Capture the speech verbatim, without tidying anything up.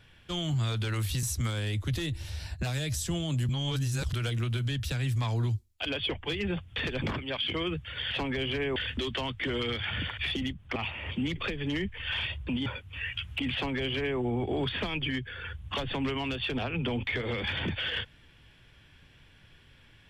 de l'office. Écoutez, la réaction du modélisateur de l'Agglo deux B, Pierre-Yves Marolleau. La surprise, c'est la première chose. S'engager, d'autant que Philippe n'a ni prévenu, ni qu'il s'engageait au, au sein du Rassemblement national. Donc, euh,